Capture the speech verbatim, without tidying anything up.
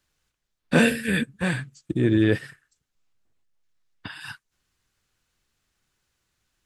Iria.